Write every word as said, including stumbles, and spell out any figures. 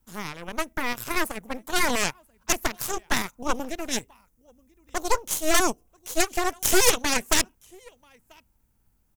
ผ่าเลยวะแม่งปลาข้าวใส่กูเป็นก้อนเลยไอ้สัตว์เข้าปากกูมึงคิดดูดิแล้วกูต้องเคี้ยวเคี้ยวแค่นั้นขี้ออกมาสัตว์